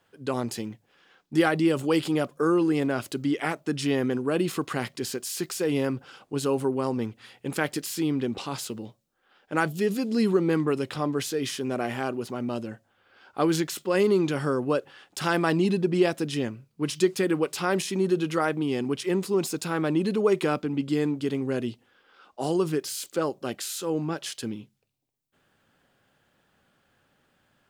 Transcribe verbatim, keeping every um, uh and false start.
daunting. The idea of waking up early enough to be at the gym and ready for practice at six a.m. was overwhelming. In fact, it seemed impossible. And I vividly remember the conversation that I had with my mother. I was explaining to her what time I needed to be at the gym, which dictated what time she needed to drive me in, which influenced the time I needed to wake up and begin getting ready. All of it felt like so much to me.